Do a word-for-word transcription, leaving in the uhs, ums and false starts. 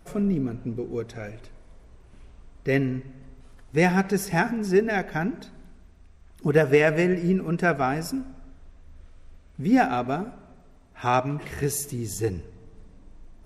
von niemandem beurteilt. Denn wer hat des Herrn Sinn erkannt? Oder wer will ihn unterweisen? Wir aber haben Christi Sinn.